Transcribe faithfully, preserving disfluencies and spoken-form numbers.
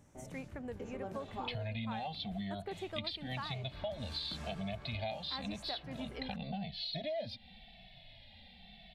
Street from the beautiful Trinity now, so we are experiencing the fullness of an empty house, and it's kind of nice. It is.